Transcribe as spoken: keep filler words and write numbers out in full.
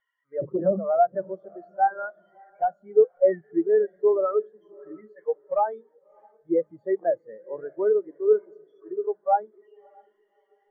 Mi opinión, gracias a José Pestana, que ha sido el primero en toda la noche en suscribirse con Prime dieciséis meses. Os recuerdo que todo el que se suscribe con Prime